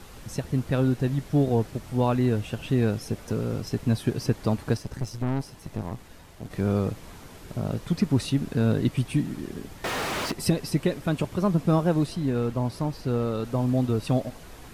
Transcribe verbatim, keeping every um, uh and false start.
certaines périodes de ta vie pour, pour pouvoir aller chercher cette, cette, cette, en tout cas cette résidence, et cetera. Donc euh, euh, tout est possible. Euh, et puis tu, c'est, c'est, c'est, enfin, tu représentes un peu un rêve aussi euh, dans le sens, euh, dans le monde. Si on,